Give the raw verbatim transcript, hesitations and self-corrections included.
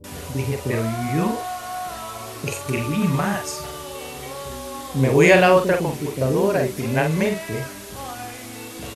Dije, pero yo escribí más. Me voy a la otra computadora y finalmente